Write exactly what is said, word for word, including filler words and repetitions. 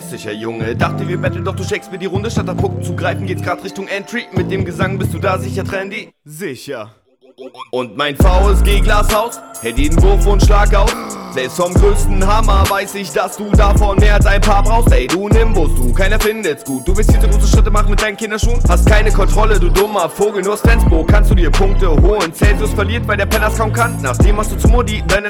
Sicher, Junge, dachte wir betteln, doch du shakest mir die Runde. Statt nach Punkten zu greifen, geht's grad Richtung Entry. Mit dem Gesang bist du da sicher trendy? Sicher. Und mein V S G-Glashaus hält jeden Wurf und Schlag aus. Selbst vom größten Hammer weiß ich, dass du davon mehr als ein paar brauchst. Ey, du Nimbus, du, keiner findet's gut. Du willst hier so große Schritte machen mit deinen Kinderschuhen. Hast keine Kontrolle, du dummer Vogel, nur Stensbo kannst du dir Punkte holen. Celsius verliert, weil der Penners kaum kann. Nachdem hast du zu Modi deine